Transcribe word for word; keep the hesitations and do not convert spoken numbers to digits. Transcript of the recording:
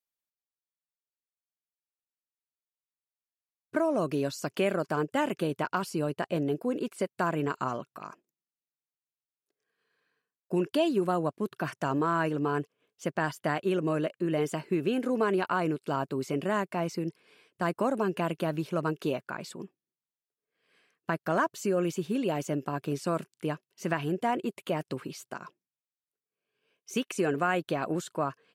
Prologi, jossa kerrotaan tärkeitä asioita ennen kuin itse tarina alkaa. Kun keijuvauva putkahtaa maailmaan, se päästää ilmoille yleensä hyvin ruman ja ainutlaatuisen rääkäisyn tai korvankärkeä vihlovan kiekaisun. Vaikka lapsi olisi hiljaisempaakin sorttia, se vähintään itkeä tuhistaa. Siksi on vaikea uskoa,